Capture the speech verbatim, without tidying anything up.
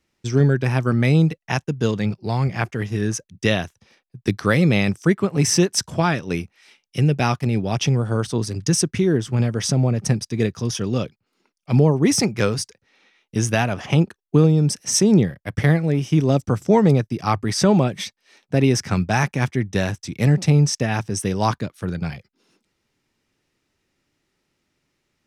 is rumored to have remained at the building long after his death. The Gray Man frequently sits quietly in the balcony watching rehearsals and disappears whenever someone attempts to get a closer look. A more recent ghost is that of Hank Williams Senior Apparently, he loved performing at the Opry so much that he has come back after death to entertain staff as they lock up for the night.